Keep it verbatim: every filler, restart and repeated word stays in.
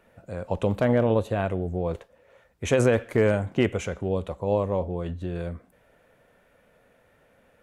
atomtengeralattjáró volt, és ezek képesek voltak arra, hogy